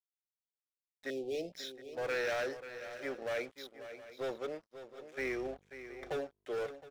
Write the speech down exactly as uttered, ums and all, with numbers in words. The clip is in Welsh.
Duwynt, moreau, rhywfaint, ddwfn, rhyw, powdwr,